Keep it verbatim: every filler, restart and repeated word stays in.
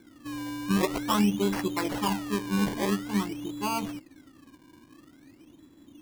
No obstante, su paisaje no es tan eficaz